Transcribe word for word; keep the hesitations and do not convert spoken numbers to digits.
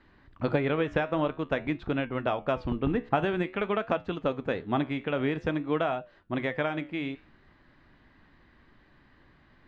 ఒక ఇరవై శాతం వరకు తగ్గించుకునేటువంటి అవకాశం ఉంటుంది. అదేవిధంగా ఇక్కడ కూడా ఖర్చులు తగ్గుతాయి. మనకి ఇక్కడ వేరుశెనగ కూడా మనకి ఎకరానికి